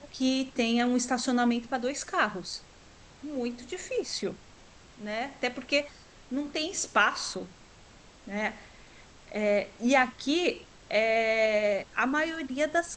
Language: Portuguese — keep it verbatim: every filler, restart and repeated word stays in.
que tenha um estacionamento para dois carros. Muito difícil, né? Até porque não tem espaço, né? É, e aqui, é, a maioria das